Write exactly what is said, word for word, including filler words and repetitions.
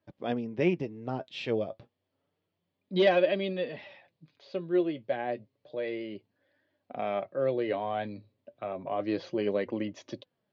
I mean, they did not show up. Yeah, I mean, some really bad play uh, early on, um, obviously, like leads to